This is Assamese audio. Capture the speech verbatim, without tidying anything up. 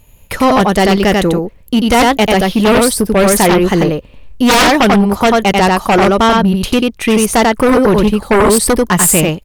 খ অট্টালিকাটো ইটাত এটা শিলৰ স্তূপৰ চাৰিওফালে। ইয়াৰ সন্মুখত এটা খলপা বীথিত ত্ৰিশটাতকৈও অধিক সৰু স্তূপ আছে।